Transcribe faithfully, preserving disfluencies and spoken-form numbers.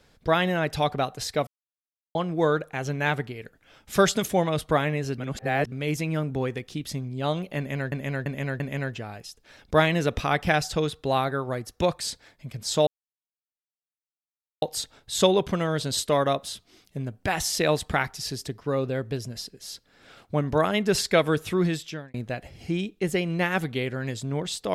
Brian and I talk about discovering one word as a navigator. First and foremost, Brian is an amazing young boy that keeps him young and, ener- and, ener- and, ener- and energized. Brian is a podcast host, blogger, writes books, and consults solopreneurs and startups in the best sales practices to grow their businesses. When Brian discovered through his journey that he is a navigator and his North Star